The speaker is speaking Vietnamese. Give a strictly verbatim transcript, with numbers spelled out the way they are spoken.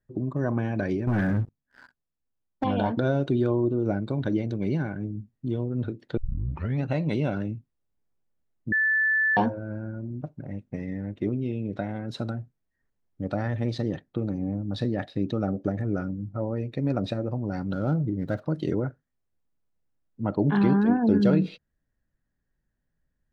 cũng có drama đầy á mà. Mà Sao đợt vậy? đó tôi vô tôi làm có một thời gian tôi nghỉ rồi, vô thực thực hai tháng nghỉ rồi. Ờ, Dạ. bắt nạt nè, kiểu như người ta sao ta, người ta hay sai vặt tôi nè, mà sai vặt thì tôi làm một lần hai lần thôi, cái mấy lần sau tôi không làm nữa vì người ta khó chịu á, mà cũng kiểu từ, từ À, chối.